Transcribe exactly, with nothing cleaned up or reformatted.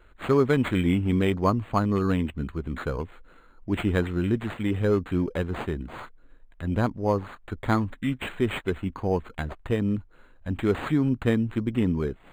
So eventually he made one final arrangement with himself, which he has religiously held to ever since, and that was to count each fish that he caught as ten, and to assume ten to begin with.